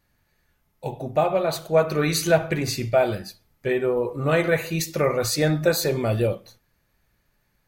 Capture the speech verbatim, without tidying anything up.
Ocupaba las cuatro islas principales, pero no hay registros recientes en Mayotte.